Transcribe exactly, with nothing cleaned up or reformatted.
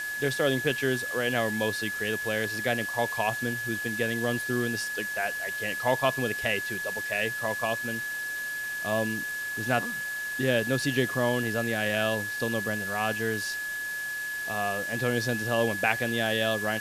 their starting pitchers right now are mostly creative players. There's a guy named Carl Kaufman who's been getting runs through in this like that. I can't. Carl Kaufman with a K too, double K. Carl Kaufman. Um, there's not. Yeah, no C J Cron. He's on the I L. Still no Brendan Rodgers. Uh, Antonio Santatello went back on the I L. Ryan